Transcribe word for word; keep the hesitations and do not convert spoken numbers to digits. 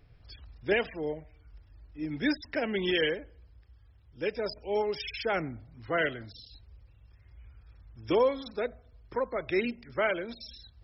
Therefore, in this coming year, let us all shun violence. Those that propagate violence